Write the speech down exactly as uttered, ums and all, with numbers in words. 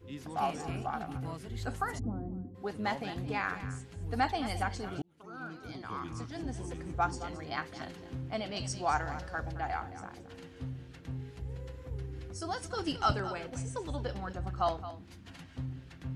The first one, with methane gas, the methane is actually being burned in oxygen. This is a combustion reaction, and it makes water and carbon dioxide. So let's go the other way. This is a little bit more difficult.